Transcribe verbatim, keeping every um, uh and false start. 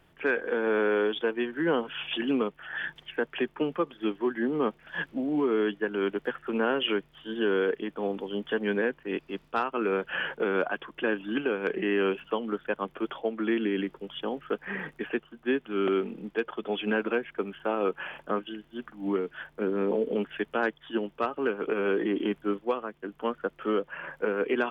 Euh, j'avais vu un film qui s'appelait Pump Up the Volume, où il euh, y a le, le personnage qui euh, est dans, dans une camionnette et, et parle euh, à toute la ville et euh, semble faire un peu trembler les, les consciences. Et cette idée de d'être dans une adresse comme ça, euh, invisible, où euh, on, on ne sait pas à qui on parle, euh, et, et de voir à quel point ça peut euh, élargir